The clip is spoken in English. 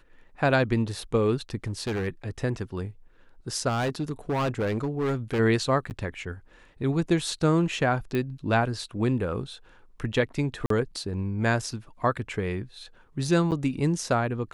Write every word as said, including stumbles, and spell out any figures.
Had I been disposed to consider it attentively, the sides of the quadrangle were of various architecture, and with their stone-shafted, latticed windows, projecting turrets, and massive architraves, resembled the inside of a